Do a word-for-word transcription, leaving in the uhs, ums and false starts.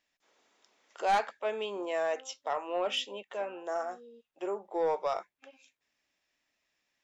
как поменять помощника на другого